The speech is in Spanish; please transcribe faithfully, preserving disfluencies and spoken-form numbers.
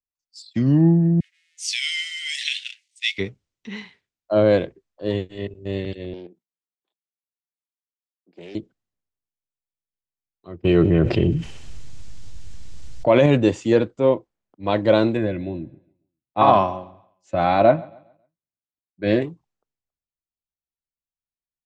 Su- Sigue. A ver, eh, ok, ok, ok, ok. ¿Cuál es el desierto más grande del mundo? A. Ah, Sahara. B.